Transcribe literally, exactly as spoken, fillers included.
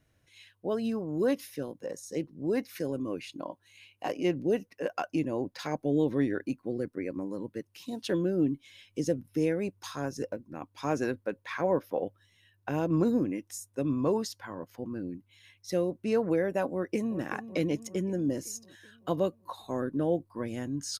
Well, you would feel this. It would feel emotional. Uh, it would, uh, you know, topple over your equilibrium a little bit. Cancer moon is a very positive, not positive, but powerful uh, moon. It's the most powerful moon. So be aware that we're in that, and it's in the midst of a cardinal grand